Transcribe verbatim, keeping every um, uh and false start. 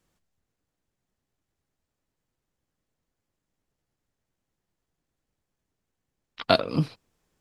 أه،